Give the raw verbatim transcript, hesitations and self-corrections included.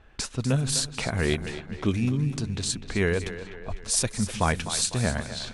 The nurse carried, gleamed and disappeared up the second flight of stairs.